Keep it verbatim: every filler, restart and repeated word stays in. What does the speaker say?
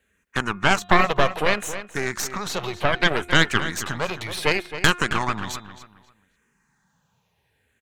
And the best part about Quince, they exclusively partner with factories committed to safe, ethical, and responsible